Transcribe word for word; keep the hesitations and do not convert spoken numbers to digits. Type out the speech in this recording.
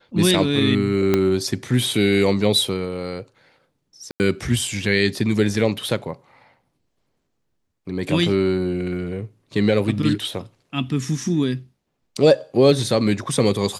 Mais c'est Oui, un oui, oui. peu, c'est plus euh, ambiance, euh, euh, plus, je dirais, tu sais, Nouvelle-Zélande, tout ça, quoi. Des mecs un peu, Oui, euh, qui aiment bien le un rugby, peu, tout ça. un peu foufou, ouais. Ouais, ouais, c'est ça. Mais du coup, ça m'intéresse